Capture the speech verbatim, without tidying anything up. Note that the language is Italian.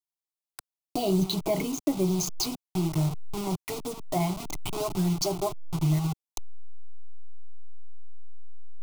È il chitarrista degli Street Eagle, una tribute band che omaggia Bob Dylan.